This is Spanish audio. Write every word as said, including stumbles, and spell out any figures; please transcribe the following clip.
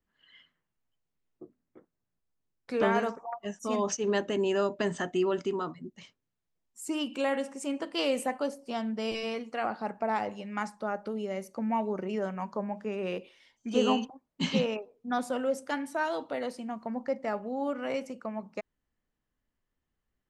Entonces, Claro, eso siento, sí me ha tenido pensativo últimamente. sí, claro, es que siento que esa cuestión del trabajar para alguien más toda tu vida es como aburrido, ¿no? Como que llega un Sí, punto en que no solo es cansado, pero sino como que te aburres y como que